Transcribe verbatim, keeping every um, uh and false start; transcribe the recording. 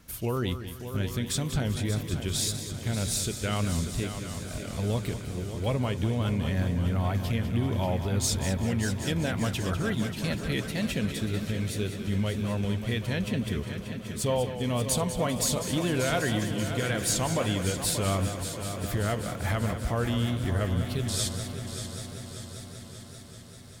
flurry. And I think sometimes you have to just kind of sit down and take a look at what am I doing, and you know, I can't do all this. And when you're in that much of a hurry, you can't pay attention to the things that you might normally pay attention to. So, you know, at some point, so either that or you, you've got to have somebody that's, um, if you're have, having a party, you're having kids